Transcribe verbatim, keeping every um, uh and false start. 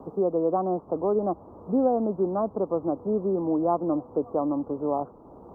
dve hiljade jedanaeste. godine bila je među najprepoznatljivijim u javnom specijalnom tužilaštvu.